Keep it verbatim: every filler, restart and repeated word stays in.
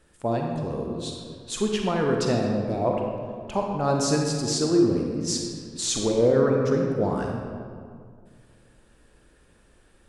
Fine clothes, switch my rattan about, talk nonsense to silly ladies, swear and drink wine.